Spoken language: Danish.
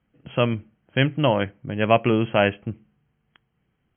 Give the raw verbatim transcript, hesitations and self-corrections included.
som femten-årig, men jeg var blevet seksten.